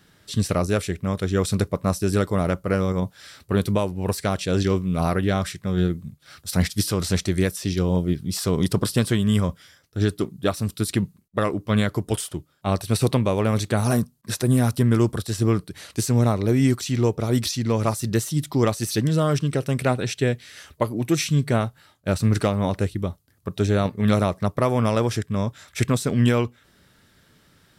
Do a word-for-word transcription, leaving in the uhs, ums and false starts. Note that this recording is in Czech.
srazy a všechno, takže já už jsem tak patnáct jezdil jako na repre, jo. Pro mě to byla obrovská čest, že jo, v národě a všechno, že dostaneš, víš co, dostaneš ty věci, že jo, víš co, je to prostě něco jiného. Takže to, já jsem to vždycky bral úplně jako poctu. Ale teď jsme se o tom bavili a on říká, hele, stejně já tě miluji, prostě jsi byl, ty jsi mohl hrát levý křídlo, pravý křídlo, hrál si desítku, hrál si střední záložníka tenkrát ještě, pak útočníka. A já jsem mu říkal, no a to je chyba, protože já uměl hrát napravo, nalevo, všechno, všechno jsem uměl